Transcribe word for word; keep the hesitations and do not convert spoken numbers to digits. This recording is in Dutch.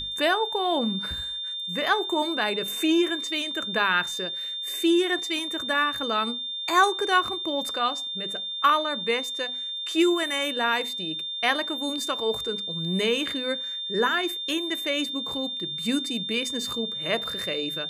Welkom! Welkom bij de vierentwintigdaagse. vierentwintig dagen lang, elke dag een podcast met de allerbeste Q en A lives die ik elke woensdagochtend om negen uur live in de Facebookgroep, de Beauty Business Groep, heb gegeven.